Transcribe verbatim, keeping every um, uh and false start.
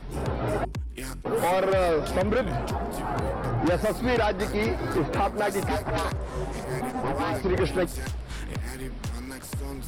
और समृद्ध यशस्वी राज्य की स्थापना की श्री कृष्ण